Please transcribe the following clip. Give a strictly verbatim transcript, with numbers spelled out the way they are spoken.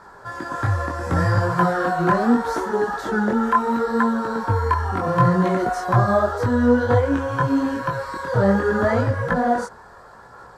Never glimpse the truth when it's far too late, when they pass